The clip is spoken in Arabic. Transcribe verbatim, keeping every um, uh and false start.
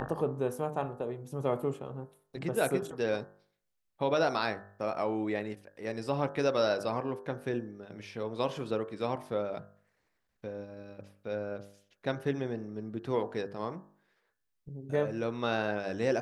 اعتقد سمعت عنه تقريبا بس ما تابعتوش انا. اكيد بس اكيد. هو بدأ معاه ط- او يعني يعني ظهر كده بقى، ظهر له في كام فيلم، مش هو ما ظهرش في زاروكي، ظهر في في في, في كام فيلم من من بتوعه كده، تمام. آه، جامد. اللي هم اللي هي